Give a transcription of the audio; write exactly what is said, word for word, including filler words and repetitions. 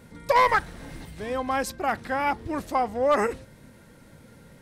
Toma! Venham mais pra cá, por favor.